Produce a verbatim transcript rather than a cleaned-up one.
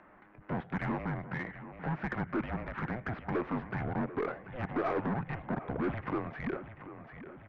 Posteriormente, fue secretario en diferentes plazas de Europa y dado en Portugal y Francia.